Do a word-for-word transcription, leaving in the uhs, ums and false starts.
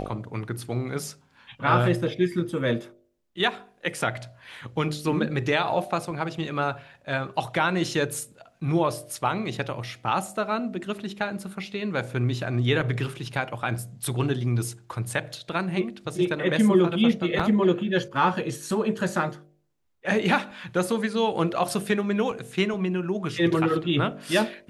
kommt und gezwungen ist. Sprache äh, ist der Schlüssel zur Welt. Ja, exakt. Und so mit, mit der Auffassung habe ich mir immer äh, auch gar nicht jetzt nur aus Zwang, ich hatte auch Spaß daran, Begrifflichkeiten zu verstehen, weil für mich an jeder Begrifflichkeit auch ein zugrunde liegendes Konzept dranhängt, was ich dann am besten verstanden habe. Die Etymologie der Sprache ist so interessant. Äh, ja, das sowieso und auch so phänomeno phänomenologisch betrachtet. Ne? Ja.